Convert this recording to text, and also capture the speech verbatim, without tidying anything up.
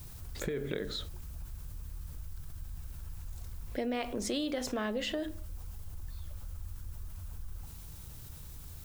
Fehlplex. Bemerken Sie das Magische?